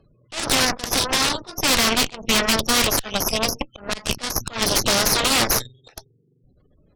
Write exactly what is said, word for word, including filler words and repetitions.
Esto ocasionó un considerable enfriamiento de las relaciones diplomáticas con los Estados Unidos.